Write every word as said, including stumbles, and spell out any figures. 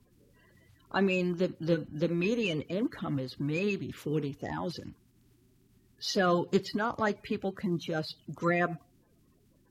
I mean, the, the, the median income is maybe forty thousand dollars. So it's not like people can just grab